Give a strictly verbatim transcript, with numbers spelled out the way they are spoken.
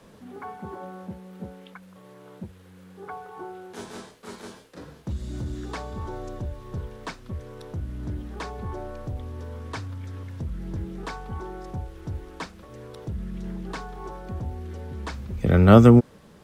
Get another one.